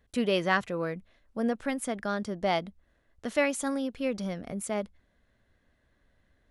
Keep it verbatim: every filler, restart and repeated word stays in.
Two days afterward, when the prince had gone to bed, the fairy suddenly appeared to him and said,